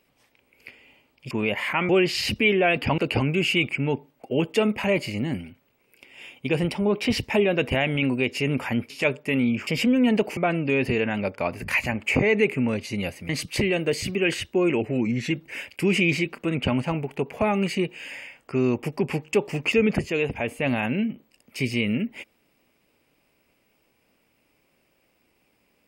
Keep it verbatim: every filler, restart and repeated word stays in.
이후에 삼월 십이일 날 경기도 경주시 규모 오 점 팔의 지진은 이것은 천구백칠십팔 년도 대한민국의 지진 관측 시작된 이후 이천십육 년도 후반도에서 일어난 것 가운데서 가장 최대 규모의 지진이었습니다. 이천십칠 년도 십일월 십오일 오후 두 시 이십구 분 경상북도 포항시 그 북구 북쪽 구 킬로미터 지역에서 발생한 지진.